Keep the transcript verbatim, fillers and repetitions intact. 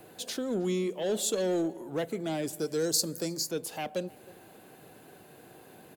It's true. We also recognize that there are some things that's happened